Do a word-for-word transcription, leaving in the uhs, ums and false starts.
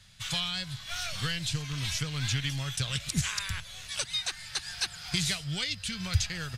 Five grandchildren of Phil and Judy Martelli. He's got way too much hair to